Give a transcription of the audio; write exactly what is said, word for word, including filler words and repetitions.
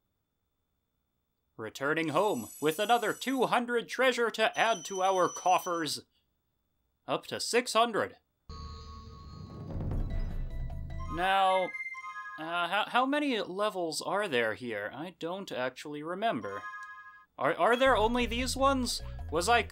Returning home with another two hundred treasure to add to our coffers. Up to six hundred. Now, uh, how, how many levels are there here? I don't actually remember. Are, are there only these ones? Was I